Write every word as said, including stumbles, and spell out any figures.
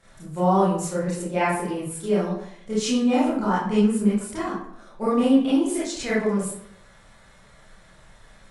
volumes for her sagacity and skill that she never got things mixed up or made any such terrible mistakes.